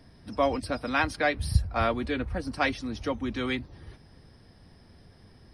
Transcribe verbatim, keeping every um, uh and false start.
the Bolton Turf and Landscapes. Uh, we're doing a presentation of this job we're doing.